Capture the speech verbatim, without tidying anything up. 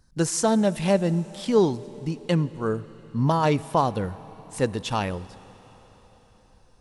"The Son of Heaven killed the emperor, my father," said the child.